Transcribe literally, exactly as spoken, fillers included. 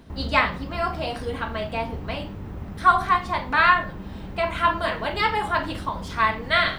อีกอย่างที่ไม่โอเคคือทำไมแกถึงไม่เข้าข้างฉันบ้างแกทำเหมือนว่าเนี่ยเป็นความผิดของฉันน่ะ